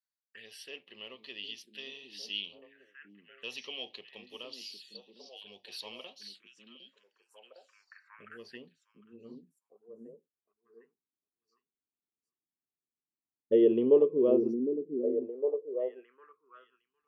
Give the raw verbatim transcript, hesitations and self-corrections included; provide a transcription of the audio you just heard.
Es el primero que dijiste, sí. Es así como que con puras, como que sombras, algo así, ¿no? Ey, el limbo lo jugás.